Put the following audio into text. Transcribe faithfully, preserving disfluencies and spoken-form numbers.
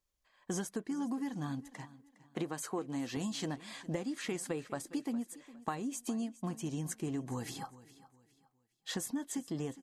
Заступила гувернантка, превосходная женщина, дарившая своих воспитанниц поистине материнской любовью. шестнадцать лет